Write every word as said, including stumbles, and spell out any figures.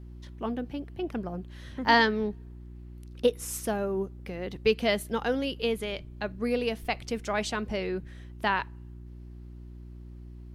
blonde and pink, pink and blonde. um, it's so good because not only is it a really effective dry shampoo that